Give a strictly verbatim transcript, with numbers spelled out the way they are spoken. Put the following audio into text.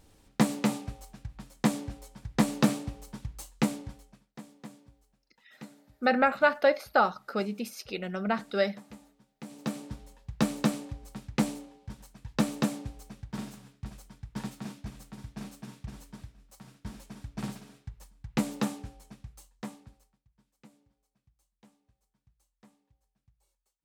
Mae'r marchnadoedd stoc wedi disgyn yn ofnadwy.